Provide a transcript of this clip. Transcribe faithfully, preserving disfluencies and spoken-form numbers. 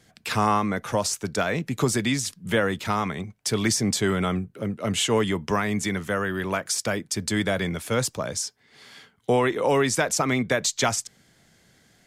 calm across the day, because it is very calming to listen to, and I'm, I'm, I'm sure your brain's in a very relaxed state to do that in the first place? Or, or is that something that's just